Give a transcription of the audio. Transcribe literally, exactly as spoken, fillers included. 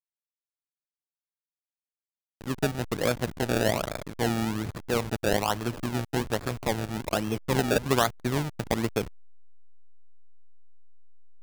دي كلمة في الآخر كده زي الختام بتاع العملية سيزون فور عشان كانوا الكتاب اللي قبله بعتينهم حصل له كده.